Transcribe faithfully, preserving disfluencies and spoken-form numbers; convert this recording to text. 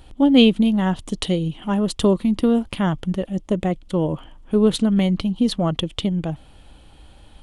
One evening after tea I was talking to a carpenter at the back door, who was lamenting his want of timber.